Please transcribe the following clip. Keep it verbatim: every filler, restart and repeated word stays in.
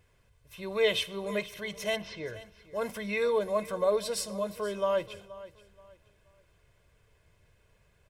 If you wish, we will make three tents here, one for you and one for Moses and one for Elijah.